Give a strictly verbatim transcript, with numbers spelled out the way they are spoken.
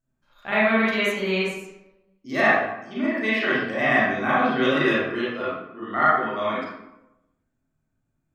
I remember Jason East. Yeah, he made a pitch for his band, and that was really a, a remarkable moment.